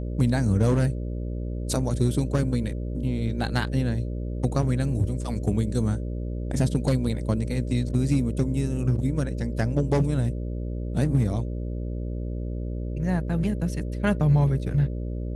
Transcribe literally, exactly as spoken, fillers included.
mình đang ở đâu đây? Sao mọi thứ xung quanh mình lại như lạ lạ như này? Hôm qua mình đang ngủ trong phòng của mình cơ mà. Tại sao xung quanh mình lại có những cái thứ gì mà trông như núi mà lại trắng trắng bông bông như này? Đấy, mày hiểu không? Thế là tao nghĩ là tao sẽ khá là tò mò về chuyện này.